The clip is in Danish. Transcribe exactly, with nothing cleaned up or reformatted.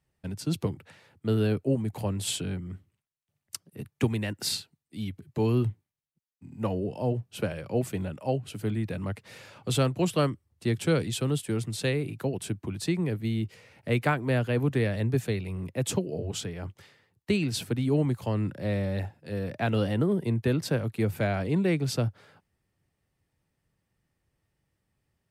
tidspunkt med omikrons øh, dominans i både Norge og Sverige og Finland og selvfølgelig i Danmark. Og Søren Brostrøm, direktør i Sundhedsstyrelsen, sagde i går til Politikken, at vi er i gang med at revurdere anbefalingen af to årsager. Dels fordi omikron er, er noget andet end delta og giver færre indlæggelser,